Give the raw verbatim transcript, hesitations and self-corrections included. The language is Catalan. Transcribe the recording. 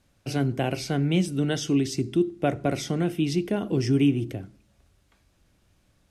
presentar-se més d'una sol·licitud per persona física o jurídica.